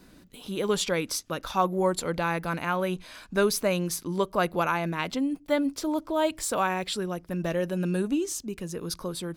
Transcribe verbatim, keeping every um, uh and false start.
he illustrates like Hogwarts or Diagon Alley. Those things look like what I imagined them to look like, so I actually like them better than the movies because it was closer